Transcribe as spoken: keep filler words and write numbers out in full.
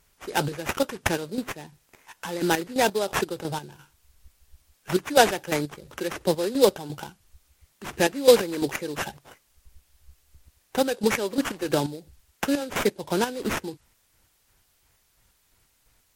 aby zaskoczyć czarownicę, ale Malwina była przygotowana. Rzuciła zaklęcie, które spowolniło Tomka i sprawiło, że nie mógł się ruszać. Tomek musiał wrócić do domu, czując się pokonany i smutny.